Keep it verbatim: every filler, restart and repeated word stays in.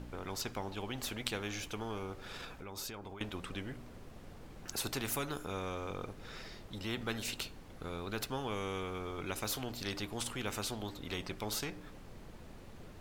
euh, lancé par Andy Robins, celui qui avait justement euh, lancé Android au tout début. Ce téléphone, euh, il est magnifique. Euh, honnêtement, euh, la façon dont il a été construit, la façon dont il a été pensé,